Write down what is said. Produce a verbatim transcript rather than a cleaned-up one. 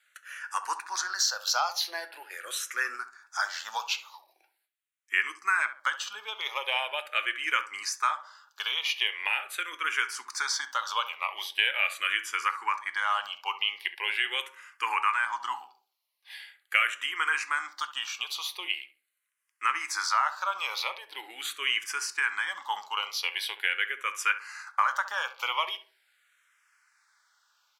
a podpořily se vzácné druhy rostlin a živočichů. Je nutné pečlivě vyhledávat a vybírat místa, kde ještě má cenu držet sukcesy takzvaně na uzdě a snažit se zachovat ideální podmínky pro život toho daného druhu. Každý management totiž něco stojí. Navíc záchraně řady druhů stojí v cestě nejen konkurence vysoké vegetace, ale také trvalý